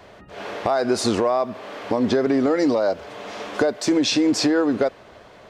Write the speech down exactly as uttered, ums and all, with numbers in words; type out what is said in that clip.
Hi, this is Rob, Longevity Learning Lab. We've got two machines here. We've got